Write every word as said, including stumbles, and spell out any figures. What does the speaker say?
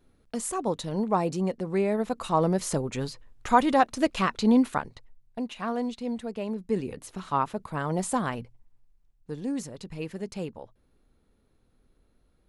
A subaltern riding at the rear of a column of soldiers trotted up to the captain in front and challenged him to a game of billiards for half a crown a side, the loser to pay for the table.